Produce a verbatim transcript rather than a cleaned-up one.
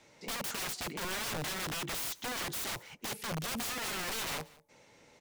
interested in your ability to steward. So if he gives you a will,